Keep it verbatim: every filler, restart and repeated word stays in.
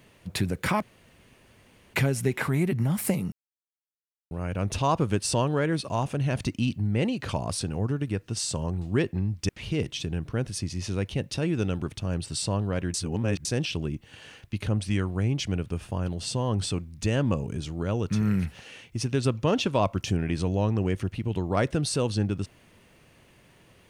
to the cop because they created nothing. Right. On top of it, songwriters often have to eat many costs in order to get the song written, pitched. And in parentheses, he says, I can't tell you the number of times the songwriter essentially becomes the arrangement of the final song. So demo is relative. Mm. He said there's a bunch of opportunities along the way for people to write themselves into the